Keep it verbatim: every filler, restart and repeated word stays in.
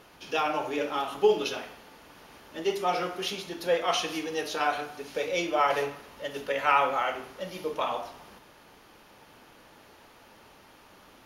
daar nog weer aan gebonden zijn. En dit waren ook precies de twee assen die we net zagen, de P E-waarde en de pH-waarde, en die bepaalt